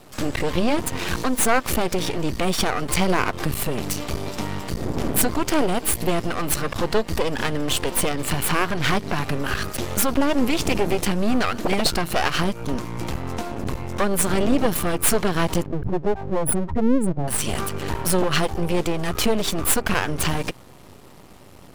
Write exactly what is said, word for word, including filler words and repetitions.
püriert und sorgfältig in die Becher und Teller abgefüllt. Zu guter Letzt werden unsere Produkte in einem speziellen Verfahren haltbar gemacht. So bleiben wichtige Vitamine und Nährstoffe erhalten. Unsere liebevoll zubereiteten Produkte sind gemüsebasiert. So halten wir den natürlichen Zuckeranteil